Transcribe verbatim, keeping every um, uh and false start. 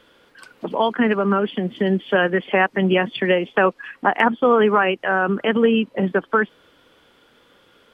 of all kinds of emotions since uh, this happened yesterday. So uh, absolutely right. Um, Italy is the first